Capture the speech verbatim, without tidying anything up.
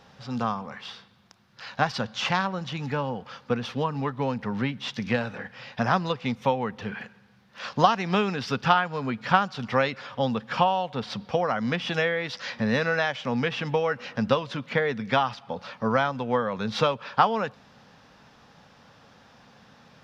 thousand dollars. That's a challenging goal, but it's one we're going to reach together, and I'm looking forward to it. Lottie Moon is the time when we concentrate on the call to support our missionaries and the International Mission Board and those who carry the gospel around the world. And so I want to